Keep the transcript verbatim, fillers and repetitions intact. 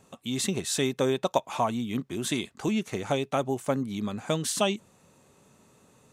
而星期四對德國下議院表示，土耳其係大部分移民向西